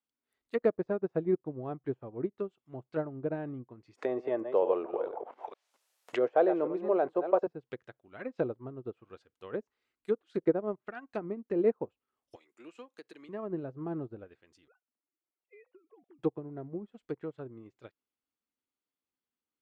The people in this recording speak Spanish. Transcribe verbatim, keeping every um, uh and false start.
ya que a pesar de salir como amplios favoritos, mostraron gran inconsistencia en todo el juego. Josh Allen lo mismo lanzó pases espectaculares a las manos de sus receptores, que otros se quedaban francamente lejos, o incluso que terminaban en las manos de la defensiva. Junto con una muy sospechosa administración